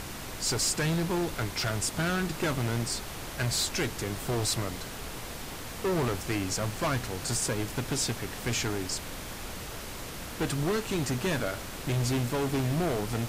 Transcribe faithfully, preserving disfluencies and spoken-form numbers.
sustainable and transparent governance, and strict enforcement. All of these are vital to save the Pacific fisheries. But working together means involving more than